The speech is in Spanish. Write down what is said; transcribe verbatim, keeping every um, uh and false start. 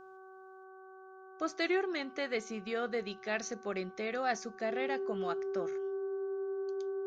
Posteriormente decidió dedicarse por entero a su carrera como actor.